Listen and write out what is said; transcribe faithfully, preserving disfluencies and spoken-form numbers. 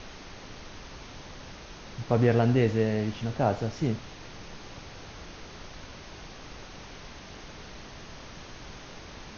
Un pub irlandese vicino a casa, sì.